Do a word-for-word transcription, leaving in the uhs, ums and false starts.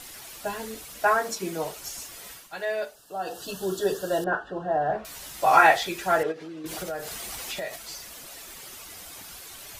ban- bantu knots. I know, like, people do it for their natural hair, but I actually tried it with weave because I checked.